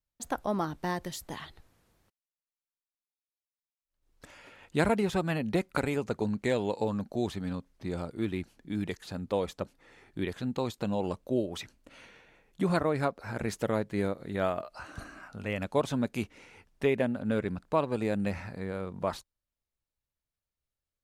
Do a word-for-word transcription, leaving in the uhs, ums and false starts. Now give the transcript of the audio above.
omaa päätöstään. Ja Radio Suomen Dekkarilta, kun kello on kuusi minuuttia yli yhdeksäntoista, yhdeksäntoista nolla kuusi. Juha Roiha, Risto Raitio ja Leena Korsomäki, teidän nöyrimmät palvelijanne vasta.